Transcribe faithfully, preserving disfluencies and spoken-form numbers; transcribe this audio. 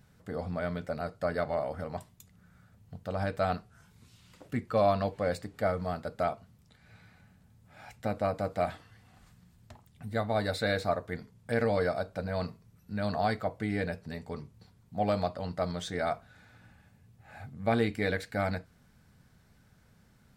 ohjelma ja miltä näyttää Java-ohjelma. Mutta lähdetään pikaa nopeasti käymään tätä, tätä, tätä Java ja C-Sharpin eroja, että ne on, ne on aika pienet, niin kuin molemmat on tämmöisiä välikieleksi käännettyjä